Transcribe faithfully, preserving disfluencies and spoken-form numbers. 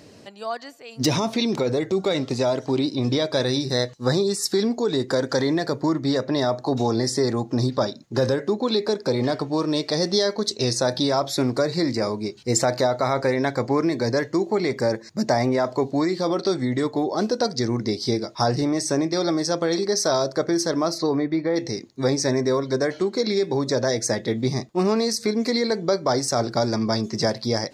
जहां film Gadar to का इंतजार पूरी इंडिया कर रही है, वहीं इस फिल्म को लेकर करीना कपूर भी अपने आप को बोलने से रोक नहीं पाई। गदर टू को लेकर करीना कपूर ने कह दिया कुछ ऐसा कि आप सुनकर हिल जाओगे। ऐसा क्या कहा करीना कपूर ने गदर टू को लेकर, बताएंगे आपको पूरी खबर, तो वीडियो को अंत तक जरूर देखिएगा। हाल ही में सनी देओल अमीषा पटेल के साथ कपिल शर्मा शो में भी गए थे। वहीं सनी देओल गदर टू के लिए बहुत ज्यादा एक्साइटेड भी हैं। उन्होंने इस फिल्म के लिए लगभग बाईस साल का लंबा इंतजार किया है।